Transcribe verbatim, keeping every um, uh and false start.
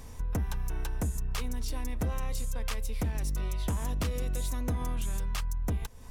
И ночами плачет, пока тихо спишь. А ты точно нужен.